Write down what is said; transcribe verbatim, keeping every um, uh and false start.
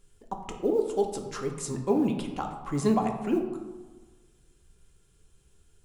Up to all sorts of tricks and only kept out of prison by a fluke.